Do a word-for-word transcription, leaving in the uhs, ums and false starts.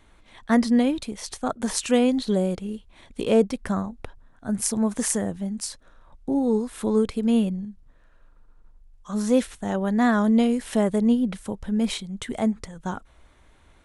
and noticed that the strange lady, the aide-de-camp, and some of the servants all followed him in, as if there were now no further need for permission to enter that